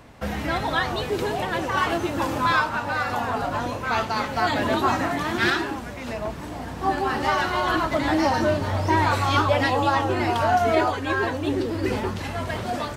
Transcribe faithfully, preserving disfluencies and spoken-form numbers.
น้องบอกว่านี่คือพึ่งนะคะหนูว่าดูพิมพ์ของเปล่าค่ะไปตามตามไปเลยค่ะนะคนนั้นหัวพึ่งใช่เดี๋ยวนี้วันที่ไหนเดี๋ยวนี้พึ่งนี่คือ